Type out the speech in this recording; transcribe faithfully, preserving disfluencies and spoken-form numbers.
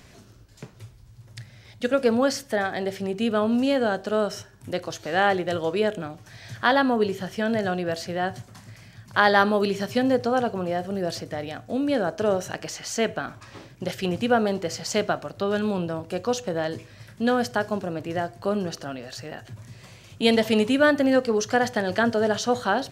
Yo creo que muestra, en definitiva, un miedo atroz de Cospedal y del Gobierno a la movilización en la universidad, a la movilización de toda la comunidad universitaria. Un miedo atroz a que se sepa, definitivamente se sepa por todo el mundo, que Cospedal no está comprometida con nuestra universidad. Y, en definitiva, han tenido que buscar hasta en el canto de las hojas